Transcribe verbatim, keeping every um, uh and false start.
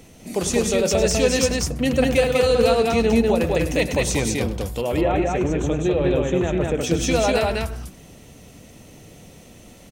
por ciento de las adhesiones, mientras que Álvaro Delgado tiene un cuarenta y tres por ciento. Todavía hay, según el sondeo de la oficina de Percepción Ciudadana,